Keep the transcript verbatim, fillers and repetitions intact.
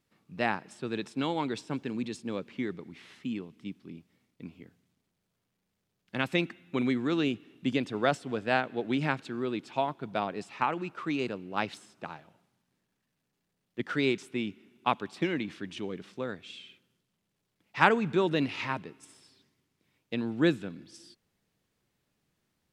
that so that it's no longer something we just know up here, but we feel deeply in here. And I think when we really begin to wrestle with that, what we have to really talk about is how do we create a lifestyle that creates the opportunity for joy to flourish? How do we build in habits and rhythms